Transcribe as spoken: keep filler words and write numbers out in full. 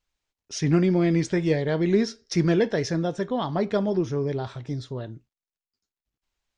Sinonimoen hiztegia erabiliz, tximeleta izendatzeko hamaika modu zeudela jakin zuen.